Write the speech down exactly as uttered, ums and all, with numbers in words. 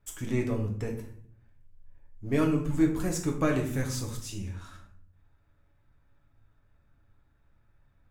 bousculés dans nos têtes, mais on ne pouvait presque pas les faire sortir.